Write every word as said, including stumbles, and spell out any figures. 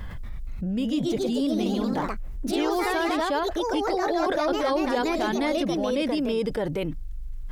मिगी यकीन नहीं होंदा जे ओह् साढ़े शा इक होर अकाऊ व्याख्यानै च बौह्ने दी मेद करदे न।